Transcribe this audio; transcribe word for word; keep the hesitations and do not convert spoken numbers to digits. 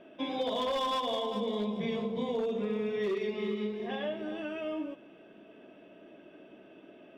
الله بضر